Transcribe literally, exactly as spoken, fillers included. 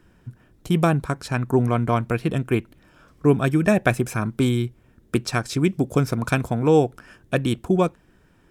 ที่บ้านพักชานกรุงลอนดอนประเทศอังกฤษรวมอายุได้แปดสิบสามปีปิดฉากชีวิตบุคคลสำคัญของโลกอดีตผู้ว่า